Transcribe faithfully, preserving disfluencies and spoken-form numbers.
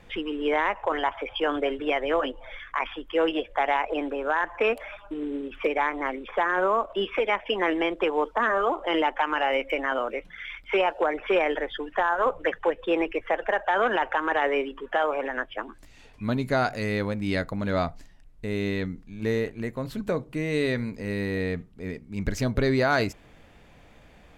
posibilidad con la sesión del día de hoy. Así que hoy estará en debate y será analizado y será finalmente votado en la Cámara de Senadores. Sea cual sea el resultado, después tiene que ser tratado en la Cámara de Diputados de la Nación. Mónica, eh, buen día, ¿cómo le va? Eh, le, le consulto qué eh, eh, impresión previa hay.